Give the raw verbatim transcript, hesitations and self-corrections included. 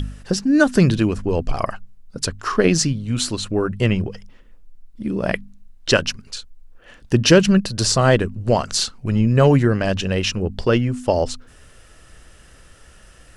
has nothing to do with willpower. That's a crazy, useless word anyway. You lack judgment. The judgment to decide at once when you know your imagination will play you false